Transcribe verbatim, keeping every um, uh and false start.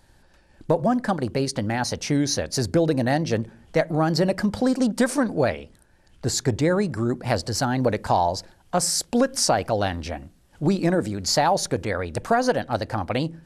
But one company based in Massachusetts is building an engine that runs in a completely different way. The Scuderi Group has designed what it calls a split-cycle engine. We interviewed Sal Scuderi, the president of the company,